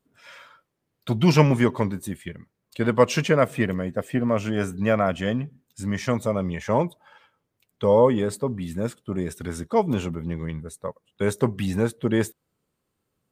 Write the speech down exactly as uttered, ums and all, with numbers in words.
To dużo mówi o kondycji firmy. Kiedy patrzycie na firmę i ta firma żyje z dnia na dzień, z miesiąca na miesiąc, to jest to biznes, który jest ryzykowny, żeby w niego inwestować. To jest to biznes, który jest